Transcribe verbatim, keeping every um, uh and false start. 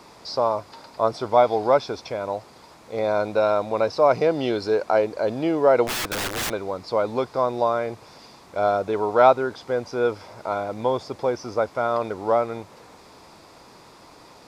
saw on Survival Russia's channel, and um, when I saw him use it, I, I knew right away that I wanted one. So I looked online. Uh, they were rather expensive. Uh, most of the places I found running